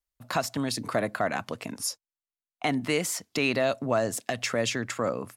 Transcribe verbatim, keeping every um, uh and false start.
of customers and credit card applicants. And this data was a treasure trove.